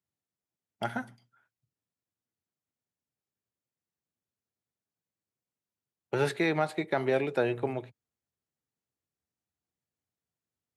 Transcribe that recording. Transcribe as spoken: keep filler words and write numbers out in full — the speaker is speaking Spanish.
Ajá. Pues, es que más que cambiarle también como que